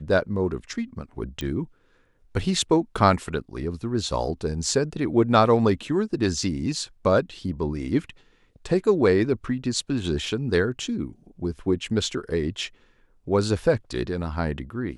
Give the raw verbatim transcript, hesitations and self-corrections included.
that mode of treatment would do, but he spoke confidently of the result and said that it would not only cure the disease, but, he believed, take away the predisposition thereto, with which Mister H was affected in a high degree.